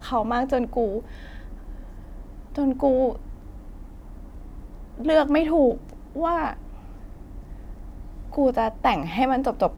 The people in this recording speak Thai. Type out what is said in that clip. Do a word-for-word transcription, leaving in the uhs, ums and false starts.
เขามากจนกูจนกูเลือกไม่ถูกว่ากูจะแต่งให้มันจบ